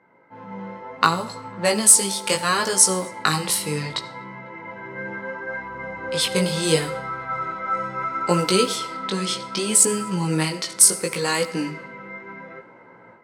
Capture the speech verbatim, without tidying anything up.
auch wenn es sich gerade so anfühlt. Ich bin hier, um dich durch diesen Moment zu begleiten.